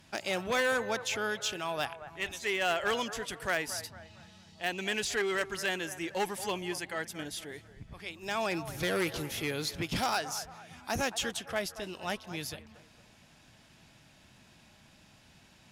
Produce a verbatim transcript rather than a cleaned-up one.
Uh, and where, what church, and all that? It's the uh, Earlham Church of Christ. And the ministry we represent is the Overflow Music Arts Ministry. Okay, now I'm very confused because I thought Church of Christ didn't like music.